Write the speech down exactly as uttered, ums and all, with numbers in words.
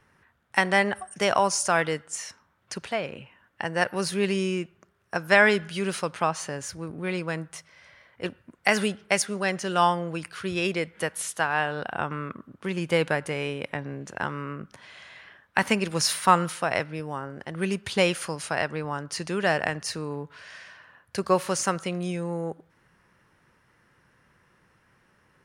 And then they all started to play. And that was really a very beautiful process. We really went, it, as we as we went along, we created that style um, really day by day. And um, I think it was fun for everyone and really playful for everyone to do that and to to go for something new.